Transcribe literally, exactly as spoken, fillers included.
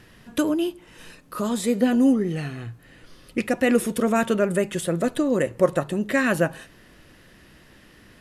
Toni, cose da nulla. Il cappello fu trovato dal vecchio Salvatore, portato in casa.